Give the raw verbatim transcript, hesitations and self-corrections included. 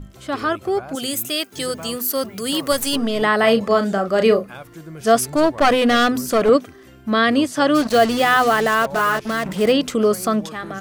शहरको पुलिसले त्यो दिउँसो दुई बजी मेलालाई बन्द गर्यो, जसको परिणामस्वरूप मानिसहरू जलियावाला बागमा धेरै ठुलो सङ्ख्यामा